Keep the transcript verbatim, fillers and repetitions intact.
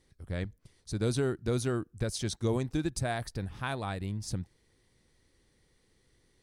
Okay? So those are, those are, that's just going through the text and highlighting some